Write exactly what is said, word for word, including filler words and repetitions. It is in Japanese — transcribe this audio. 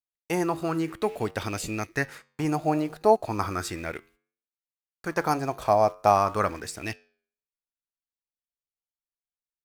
A の方に行くとこういった話になって B の方に行くとこんな話になるといった感じの変わったドラマでしたね。